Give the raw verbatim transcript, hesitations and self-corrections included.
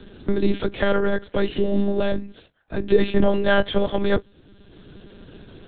Relief of cataracts by Hume Lens. Additional natural homeopathy.